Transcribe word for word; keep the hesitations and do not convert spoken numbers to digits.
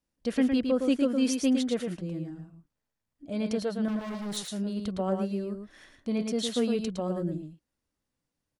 Different people think of these things differently, you know. And it is of no more use for me to bother you than it is for you to bother me.